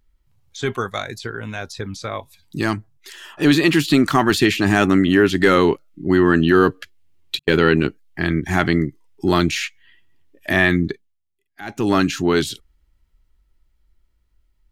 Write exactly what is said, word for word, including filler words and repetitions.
supervisor, and that's himself. Yeah. It was an interesting conversation I had with them years ago. We were in Europe together and, and having lunch. And at the lunch was